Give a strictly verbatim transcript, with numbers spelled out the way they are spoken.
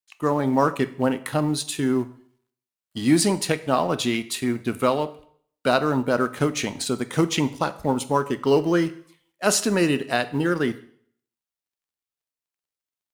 growing market when it comes to using technology to develop better and better coaching. So the coaching platforms market globally, estimated at nearly